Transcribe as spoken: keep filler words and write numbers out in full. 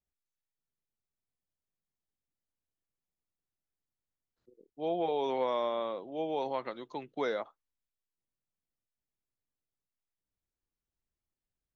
沃沃的话，沃沃的话感觉更贵啊。